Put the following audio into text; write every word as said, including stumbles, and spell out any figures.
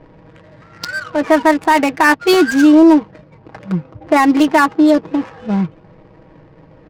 ਉੱਥੇ ਫਿਰ ਸਾਡੇ ਕਾਫੀ ਜੀ ਨੇ, ਫੈਮਿਲੀ ਕਾਫੀ ਉੱਥੇ।